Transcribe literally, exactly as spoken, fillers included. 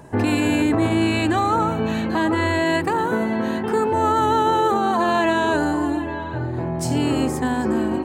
君の羽が雲を払う小さな